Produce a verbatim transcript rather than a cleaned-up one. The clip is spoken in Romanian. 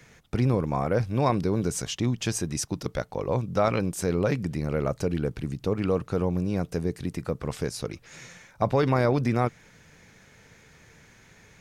Prin urmare, nu am de unde să știu ce se discută pe acolo, dar înțeleg din relatările privitorilor că România T V critică profesorii. Apoi mai aud din alt...